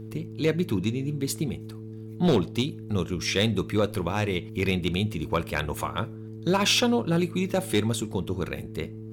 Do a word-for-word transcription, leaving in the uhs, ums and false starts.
le abitudini di investimento. Molti, non riuscendo più a trovare i rendimenti di qualche anno fa, lasciano la liquidità ferma sul conto corrente